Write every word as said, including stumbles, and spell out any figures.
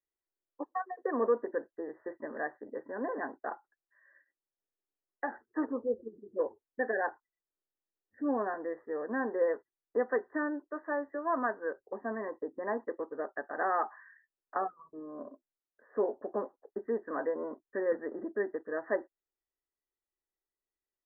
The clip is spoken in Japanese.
納めて戻ってくるっていうシステムらしいんですよね、なんか。あ、そうそうそうそうそうそう。だからそうなんですよ。なんで、やっぱりちゃんと最初はまず納めなきゃいけないってことだったから、あの、そう、ここいついつまでにとりあえず入れといてください